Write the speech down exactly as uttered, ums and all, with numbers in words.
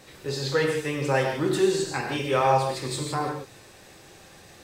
This is great for things like routers and D V Rs, which can sometimes